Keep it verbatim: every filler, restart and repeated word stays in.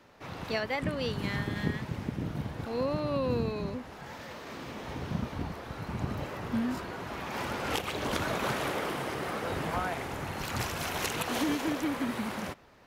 여자 루잉아. 오. 응?